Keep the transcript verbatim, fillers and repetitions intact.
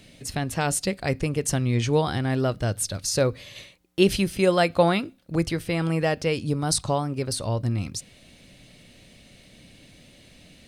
It's fantastic. I think it's unusual, and I love that stuff. So if you feel like going with your family that day, you must call and give us all the names.